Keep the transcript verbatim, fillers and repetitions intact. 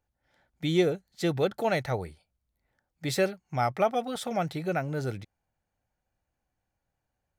बियो जोबोद गनायथावै! बिसोर माब्लाबाबो समानथि गोनां नोजोर दिन्थिया!